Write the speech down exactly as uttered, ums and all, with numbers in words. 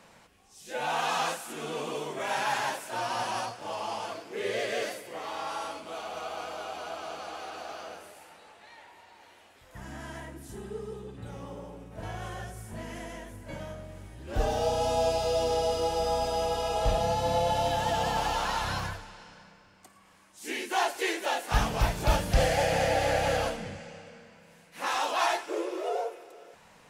Just to rest upon His promise and to know thus says the Lord. Jesus, Jesus, how I trust Him, how I prove